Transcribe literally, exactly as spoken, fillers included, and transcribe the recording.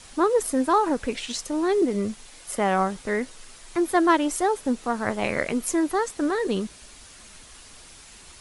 Mama sends all her pictures to London," said Arthur, "and somebody sells them for her there and sends us the money."